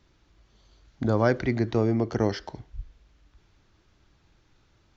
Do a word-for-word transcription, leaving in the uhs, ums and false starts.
давай приготовим окрошку